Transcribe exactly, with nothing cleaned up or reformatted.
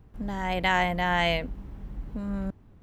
ได้ได้ได้อืม